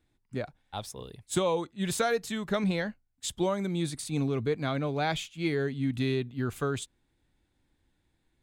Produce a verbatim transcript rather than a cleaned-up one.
Yeah. Absolutely. So you decided to come here, exploring the music scene a little bit. Now, I know last year you did your first